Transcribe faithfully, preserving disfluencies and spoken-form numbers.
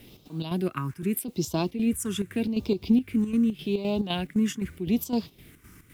Mlado avtorico, pisateljico, že kar nekaj knjig njenih je na knjižnih policah.